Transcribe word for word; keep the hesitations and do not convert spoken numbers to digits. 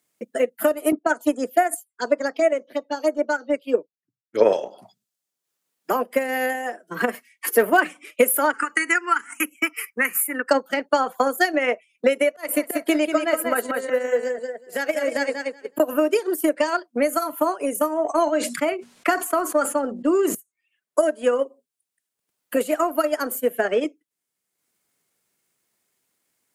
Elle prenait une partie des fesses avec laquelle elle préparait des barbecues. Oh. Donc, euh, tu vois, ils sont à côté de moi. Mais ils ne comprennent pas en français, mais les détails, c'est qu'ils les connaissent. Moi, moi je, je, j'arrive, j'arrive, j'arrive. Pour vous dire, Monsieur Karl, mes enfants, ils ont enregistré quatre cent soixante-douze audios que j'ai envoyés à Monsieur Farid.